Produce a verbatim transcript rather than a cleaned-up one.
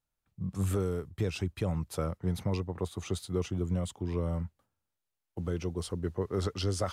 w pierwszej piątce, więc może po prostu wszyscy doszli do wniosku, że obejrzą go sobie, że